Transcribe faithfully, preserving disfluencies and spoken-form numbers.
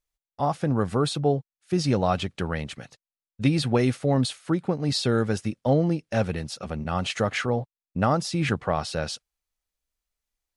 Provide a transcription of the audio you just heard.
often reversible, physiologic derangement. These waveforms frequently serve as the only evidence of a non-structural, non-seizure process